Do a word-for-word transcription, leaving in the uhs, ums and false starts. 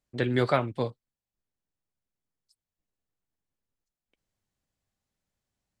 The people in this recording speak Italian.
Del mio campo?